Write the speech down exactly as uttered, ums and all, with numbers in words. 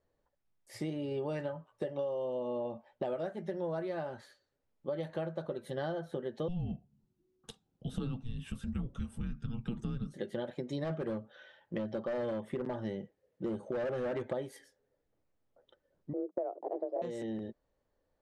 Sí, bueno, tengo, la verdad que tengo varias, varias cartas coleccionadas, sobre todo Oso de lo que yo siempre busqué fue tener cartas de la selección argentina, pero me han tocado firmas de, de jugadores de varios países. Mm, Pero entonces, Eh,